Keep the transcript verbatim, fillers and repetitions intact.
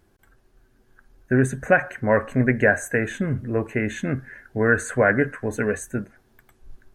There is a plaque marking the gas station location where Swaggart was arrested.